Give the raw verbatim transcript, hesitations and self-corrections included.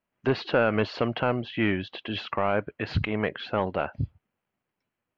This term is sometimes used to describe ischemic cell death.